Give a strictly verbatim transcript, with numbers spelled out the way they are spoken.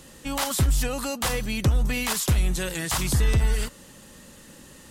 You want some sugar, baby, don't be a stranger. And she said